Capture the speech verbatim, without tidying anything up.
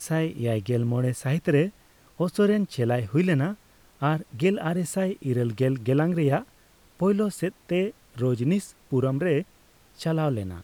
ᱥᱟᱭ ᱮᱭᱟᱭᱜᱮᱞ ᱢᱚᱲᱮ ᱥᱟᱹᱦᱤᱛ ᱨᱮ ᱳᱥᱳᱨᱮᱱ ᱪᱮᱞᱟᱭ ᱦᱩᱭ ᱞᱮᱱᱟ ᱟᱨ ᱜᱮᱞᱟᱨᱮᱥᱟᱭ ᱤᱨᱟᱹᱞᱜᱮᱞ ᱜᱮᱞᱟᱝ ᱨᱮᱭᱟᱜ ᱯᱳᱭᱞᱳ ᱥᱮᱫ ᱛᱮ ᱨᱚᱡᱽᱱᱤᱥᱯᱩᱨᱚᱢ ᱨᱮᱭ ᱪᱟᱞᱟᱣ ᱞᱮᱱᱟ ᱾